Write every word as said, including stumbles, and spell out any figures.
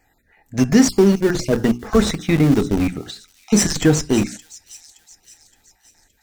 The disbelievers have been persecuting the believers. This is just a